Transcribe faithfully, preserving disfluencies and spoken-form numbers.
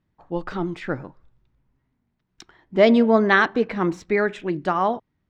will come true. Then you will not become spiritually dull